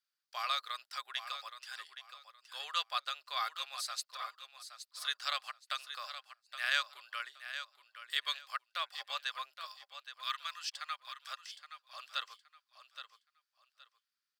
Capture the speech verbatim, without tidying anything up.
ପାଳ ଗ୍ରନ୍ଥଗୁଡ଼ିକ ମଧ୍ୟରେ ଗୌଡ଼ପାଦଙ୍କ ଆଗମ ଶାସ୍ତ୍ର, ଶ୍ରୀଧର ଭଟ୍ଟଙ୍କ ନ୍ୟାୟ କୁଣ୍ଡଳୀ ଏବଂ ଭଟ୍ଟ ଭବଦେବଙ୍କ କର୍ମାନୁଷ୍ଠାନ ପଦ୍ଧତି ଅନ୍ତର୍ଭୁକ୍ତ।